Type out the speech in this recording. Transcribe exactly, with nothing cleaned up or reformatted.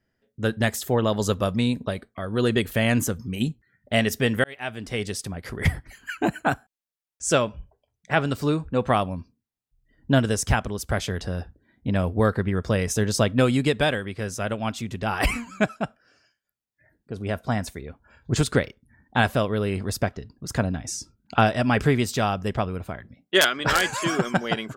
the next four levels above me like are really big fans of me, and it's been very advantageous to my career. So having the flu, no problem. None of this capitalist pressure to, you know, work or be replaced. They're just like, no, you get better because I don't want you to die because we have plans for you, which was great. And I felt really respected. It was kind of nice. Uh, at my previous job, they probably would have fired me. Yeah, I mean, I too am waiting for